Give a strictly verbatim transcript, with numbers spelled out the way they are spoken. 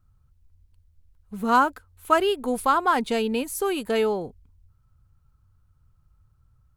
વાઘ ફરી ગુફામાં જઈને સૂઈ ગયો.